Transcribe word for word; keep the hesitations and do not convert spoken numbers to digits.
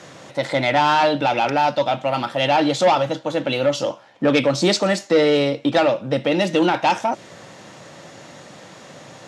general, bla, bla, bla, toca el programa general y eso a veces puede ser peligroso. Lo que consigues con este... Y claro, dependes de una caja